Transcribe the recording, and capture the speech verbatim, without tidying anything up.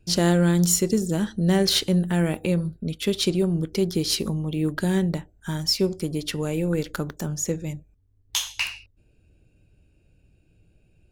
Kyarwanyisiriza N H N R M nikyo kiri omu butegyeki omuri Uganda ahansi y'obutegyeki bwa Yoweri Kaguta Museveni.